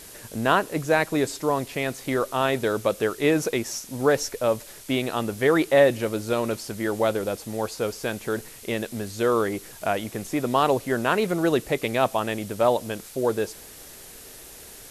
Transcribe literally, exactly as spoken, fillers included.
Not exactly a strong chance here either, but there is a risk of being on the very edge of a zone of severe weather that's more so centered in Missouri. Uh, you can see the model here not even really picking up on any development for this